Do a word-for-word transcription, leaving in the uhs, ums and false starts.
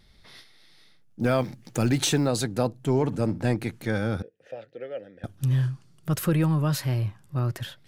Ja, dat liedje, als ik dat hoor, dan denk ik uh, vaak terug aan hem. Ja. Ja. Wat voor jongen was hij, Wouter?